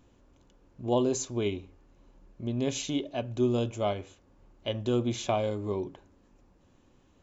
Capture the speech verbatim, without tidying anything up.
Wallace Way, Munshi Abdullah Drive and Derbyshire Road